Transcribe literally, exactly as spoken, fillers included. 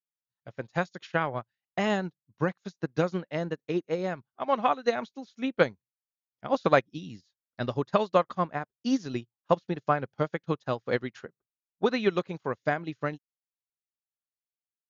a fantastic shower, and breakfast that doesn't end at eight a.m. I'm on holiday. I'm still sleeping. I also like ease, and the Hotels dot com app easily helps me to find a perfect hotel for every trip. Whether you're looking for a family-friendly